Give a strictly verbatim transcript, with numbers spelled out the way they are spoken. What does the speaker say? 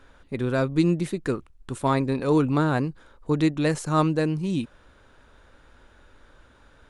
It would have been difficult to find an old man who did less harm than he.